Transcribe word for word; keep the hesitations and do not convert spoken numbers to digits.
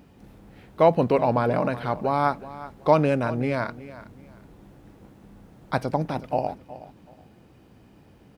ก็ผลตรวจออกมาแล้วนะครับว่าก้อนเนื้อนั้นเนี่ยอาจจะต้องตัดออก